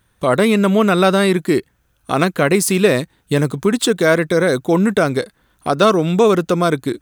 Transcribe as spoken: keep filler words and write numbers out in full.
படம் என்னமோ நல்லா தான் இருக்கு, ஆனா கடைசில எனக்கு பிடிச்ச கேரக்டர கொன்னுட்டாங்க, அதான் ரொம்ப வருத்தமா இருக்கு.